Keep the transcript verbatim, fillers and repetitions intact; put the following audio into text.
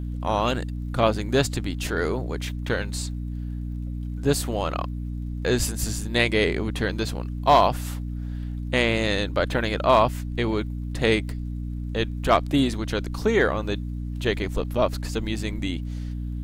on, causing this to be true, which turns this one off. Since this is negate, it would turn this one off, and by turning it off, it would take it drop these, which are the clear on the J K flip-flops, because I'm using the